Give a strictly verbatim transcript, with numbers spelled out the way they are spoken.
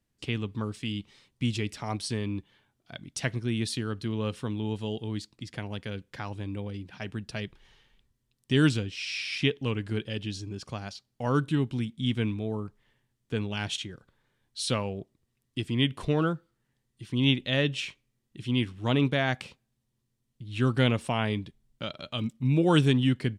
Caleb Murphy, B J Thompson, I mean, technically Yasir Abdullah from Louisville. Always, he's kind of like a Kyle Van Noy hybrid type. There's a shitload of good edges in this class, arguably even more than last year. So if you need corner, if you need edge, if you need running back, you're going to find uh, a, more than you could